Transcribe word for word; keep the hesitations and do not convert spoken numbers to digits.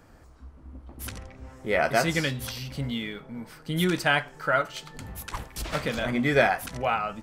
Yeah, that's... Is he gonna... Can you... Can you attack crouched? Okay, then. I can do that. Wow.